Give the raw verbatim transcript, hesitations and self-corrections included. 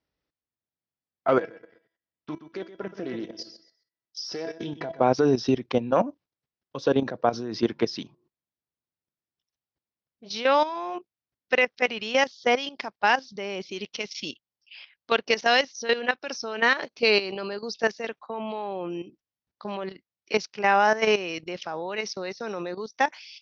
A ver, ¿tú qué preferirías? ¿Ser incapaz de decir que no o ser incapaz de decir que sí? Yo preferiría ser incapaz de decir que sí, porque, ¿sabes? Soy una persona que no me gusta ser como, mm, como el esclava de de favores o eso, no me gusta.